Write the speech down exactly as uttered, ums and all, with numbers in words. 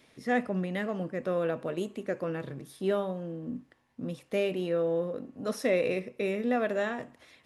¿sabes? Combina como que todo, la política con la religión, misterio, no sé, es, es la verdad.